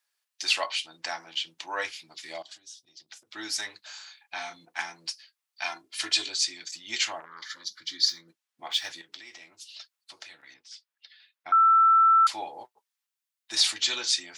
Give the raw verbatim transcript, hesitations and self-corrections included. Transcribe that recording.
disruption and damage and breaking of the arteries, leading to the bruising, um, and um, fragility of the uterine arteries, producing much heavier bleeding for periods. And four, this fragility of